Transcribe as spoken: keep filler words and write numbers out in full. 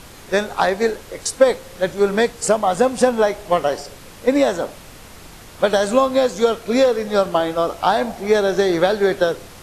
then I will expect that you will make some assumption like what I said, any assumption. But as long as you are clear in your mind, or I am clear as an evaluator